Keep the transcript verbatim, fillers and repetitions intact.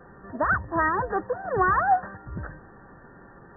That time's the theme, right?